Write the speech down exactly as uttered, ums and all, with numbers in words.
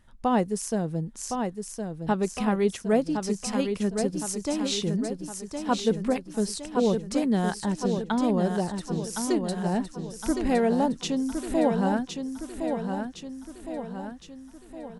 by the servants, by the servants, have a carriage ready to take her to the station, have the breakfast or dinner at an hour that will suit her, prepare a luncheon for her, for her, for her, for her.